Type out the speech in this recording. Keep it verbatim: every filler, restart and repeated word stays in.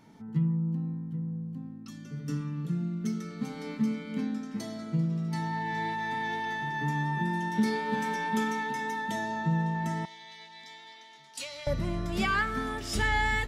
Kiedy ja